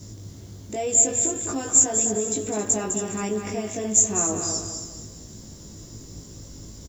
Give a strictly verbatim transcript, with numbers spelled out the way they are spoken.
There is a food court selling roti prata behind Keithan's house.